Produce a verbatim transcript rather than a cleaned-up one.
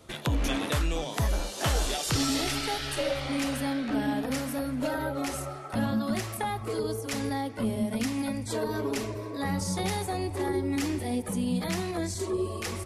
Tiffany's and bottles of bubbles. Girls with tattoos feel like getting in trouble. Lashes and diamonds, A T M machines.